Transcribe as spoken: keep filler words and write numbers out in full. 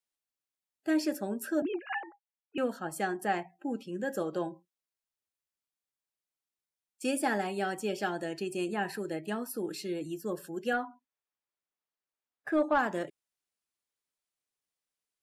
但是从侧面又好像在不停地走动。接下来要介绍的这件亚述的雕塑是一座浮雕，刻画的